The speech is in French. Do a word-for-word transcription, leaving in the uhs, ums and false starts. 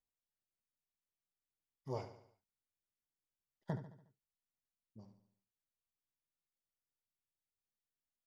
Ouais. Non.